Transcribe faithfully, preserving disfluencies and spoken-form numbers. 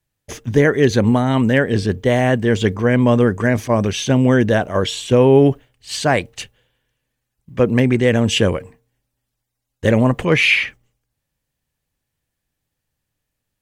There is a mom, there is a dad, there's a grandmother, a grandfather somewhere that are so psyched, but maybe they don't show it. They don't want to push.